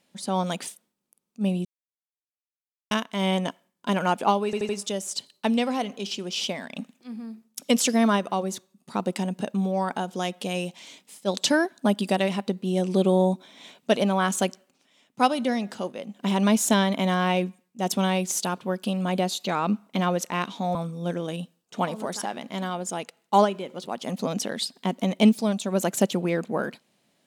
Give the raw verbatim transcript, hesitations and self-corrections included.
so on like maybe, and I don't know, I've always just, I've never had an issue with sharing. Mm-hmm. Instagram, I've always probably kind of put more of like a filter, like you got to have to be a little, but in the last, like probably during COVID, I had my son and I, that's when I stopped working my desk job and I was at home literally twenty-four seven. And I was like, all I did was watch influencers. An influencer was like such a weird word.